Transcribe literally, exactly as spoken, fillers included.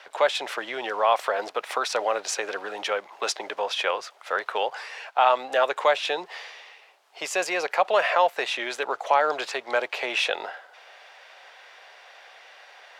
A question for you and your Raw friends, but first I wanted to say that I really enjoyed listening to both shows. Very cool. Um, now the question, he says he has a couple of health issues that require him to take medication.